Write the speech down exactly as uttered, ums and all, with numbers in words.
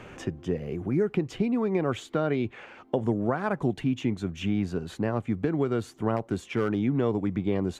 Today, we are continuing in our study of the radical teachings of Jesus. Now, if you've been with us throughout this journey, you know that we began this